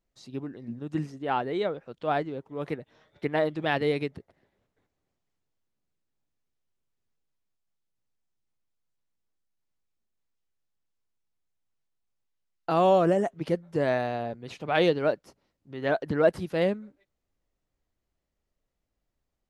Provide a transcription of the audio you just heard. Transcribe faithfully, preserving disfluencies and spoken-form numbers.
بس يجيبوا النودلز دي عاديه ويحطوها عادي وياكلوها كده كأنها اندومي عاديه جدا. اه لا لا بجد آه، مش طبيعيه دلوقتي. بدل- دلوقتي فاهم.